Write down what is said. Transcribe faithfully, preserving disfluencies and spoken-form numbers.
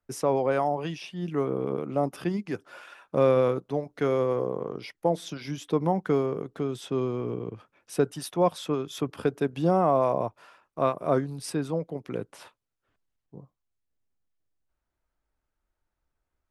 Ça aurait enrichi le l'intrigue, heu, donc heu, je pense justement que que ce cette histoire se se prêtait bien à à à une saison complète. Ouais.